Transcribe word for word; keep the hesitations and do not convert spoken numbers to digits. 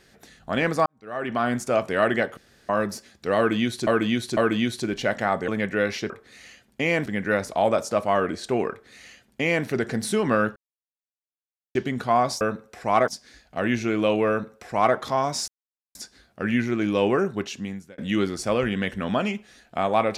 On Amazon, they're already buying stuff. They already got cards. They're already used to already used to already used to the checkout, the mailing address, ship, and shipping address, all that stuff already stored. And for the consumer, shipping costs or products are usually lower. Product costs are usually lower, which means that you as a seller, you make no money. Uh, a lot of